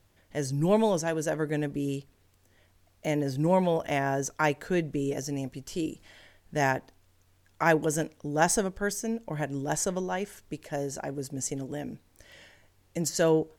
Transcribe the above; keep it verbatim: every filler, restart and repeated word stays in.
as normal as I was ever going to be, and as normal as I could be as an amputee, that I wasn't less of a person or had less of a life because I was missing a limb. And so